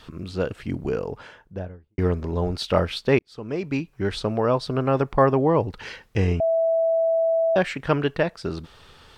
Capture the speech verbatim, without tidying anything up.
if you will, that are here in the Lone Star State. So maybe you're somewhere else in another part of the world and you actually come to Texas.